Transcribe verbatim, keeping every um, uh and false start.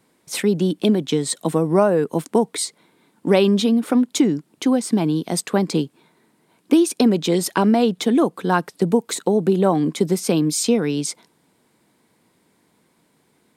three D images of a row of books, ranging from two to as many as twenty. These images are made to look like the books all belong to the same series.